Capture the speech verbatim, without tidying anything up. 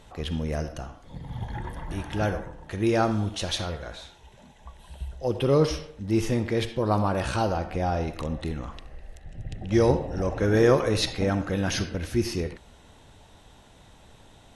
que es muy alta. Y claro, cría muchas algas. Otros dicen que es por la marejada que hay continua. Yo lo que veo es que aunque en la superficie